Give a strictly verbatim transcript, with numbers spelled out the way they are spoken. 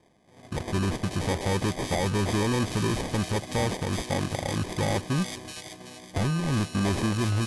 Natürlich gibt es auch heute zwei Versionen für das Konzept, da kann ich dann einschlafen. Und mit dem Mobil